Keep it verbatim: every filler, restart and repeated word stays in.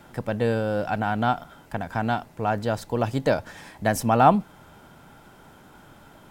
kepada anak-anak, kanak-kanak, pelajar sekolah kita. Dan semalam